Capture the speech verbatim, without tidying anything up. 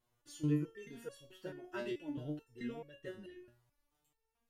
sont développées de façon totalement indépendante des langues maternelles.